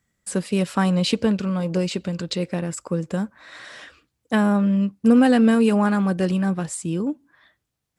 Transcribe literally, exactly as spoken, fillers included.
să fie faine și pentru noi doi și pentru cei care ascultă. Um, numele meu e Oana Mădălina Vasiu